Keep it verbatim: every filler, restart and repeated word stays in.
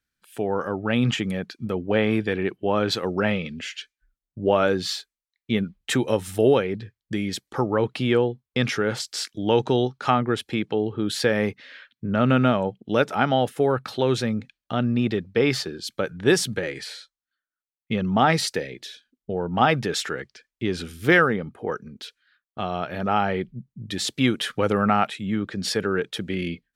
for arranging it the way that it was arranged was in to avoid these parochial interests, local Congress people who say, no, no, no, let I'm all for closing unneeded bases, but this base in my state or my district is very important, uh, and I dispute whether or not you consider it to be